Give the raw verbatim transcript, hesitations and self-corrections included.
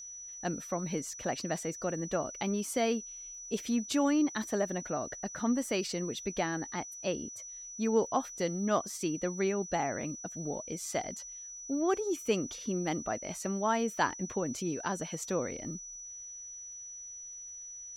um, from his collection of essays, God in the Dock. And you say, if you join at eleven o'clock a conversation which began at eight, you will often not see the real bearing of what is said. What do you think he meant by this, and why is that important to you as a historian?